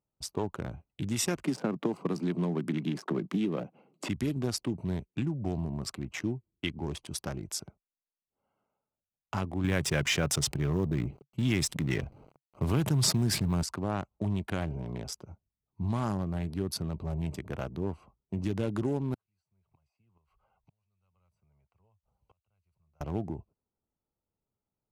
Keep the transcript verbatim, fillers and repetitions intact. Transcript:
Востока и десятки сортов разливного бельгийского пива теперь доступны любому москвичу и гостю столицы. А гулять и общаться с природой есть где. В этом смысле Москва — уникальное место. Мало найдется на планете городов, где до огромных массивов можно добраться на метро, потратив на дорогу